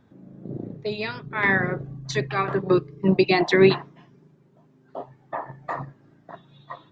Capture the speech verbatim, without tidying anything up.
The young Arab took out a book and began to read.